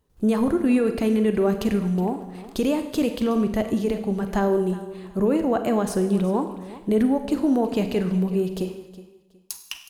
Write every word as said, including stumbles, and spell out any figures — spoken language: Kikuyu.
Nyahururu yũĩkaine nĩ ũndũ wa kĩrurumo kĩrĩa kĩrĩ kilomita igĩrĩ kuma taũni. Rũĩ rwa Ewasonyiro nĩruo kĩhumo kĩa kĩrurumo gĩkĩ.